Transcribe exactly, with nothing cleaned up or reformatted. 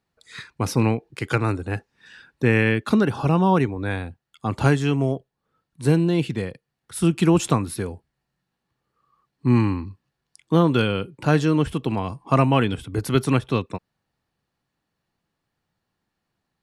まあ、その結果なんでね。で、かなり腹回りもね、あの体重も前年比で数キロ落ちたんですよ。うん。なので、体重の人とまあ腹回りの人別々な人だった。